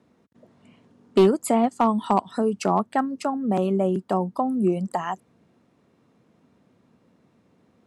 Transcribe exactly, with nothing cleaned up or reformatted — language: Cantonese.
表姐放學去咗金鐘美利道公園打